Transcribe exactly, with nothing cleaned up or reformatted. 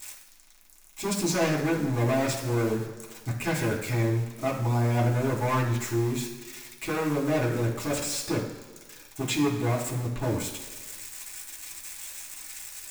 Just as I had written the last word, a Kafir came up my avenue of orange trees, carrying a letter in a cleft stick, which he had brought from the post.